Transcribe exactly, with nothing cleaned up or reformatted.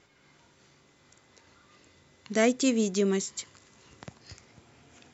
дайте видимость